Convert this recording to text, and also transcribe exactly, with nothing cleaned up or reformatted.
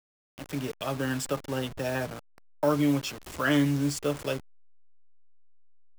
significant other and stuff like that, or arguing with your friends and stuff like